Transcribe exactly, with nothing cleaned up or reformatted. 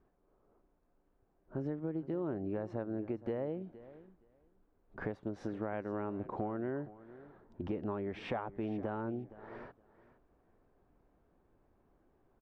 How's everybody doing? You guys having a good day? Christmas is right around the corner. You getting all your shopping done?